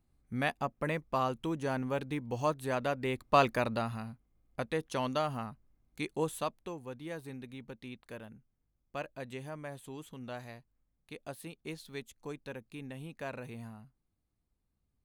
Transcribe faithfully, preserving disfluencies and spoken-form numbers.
ਮੈਂ ਆਪਣੇ ਪਾਲਤੂ ਜਾਨਵਰ ਦੀ ਬਹੁਤ ਜ਼ਿਆਦਾ ਦੇਖਭਾਲ ਕਰਦਾ ਹਾਂ ਅਤੇ ਚਾਹੁੰਦਾ ਹਾਂ ਕਿ ਉਹ ਸਭ ਤੋਂ ਵਧੀਆ ਜ਼ਿੰਦਗੀ ਬਤੀਤ ਕਰਨ, ਪਰ ਅਜਿਹਾ ਮਹਿਸੂਸ ਹੁੰਦਾ ਹੈ ਕਿ ਅਸੀਂ ਇਸ ਵਿੱਚ ਕੋਈ ਤਰੱਕੀ ਨਹੀਂ ਕਰ ਰਹੇ ਹਾਂ।